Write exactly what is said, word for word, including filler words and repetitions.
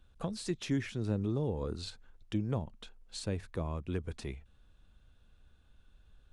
Constitutions and laws do not safeguard liberty.